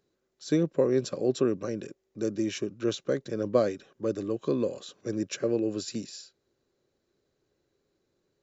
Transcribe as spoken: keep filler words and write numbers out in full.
Singaporeans are also reminded that they should respect and abide by the local laws when they travel overseas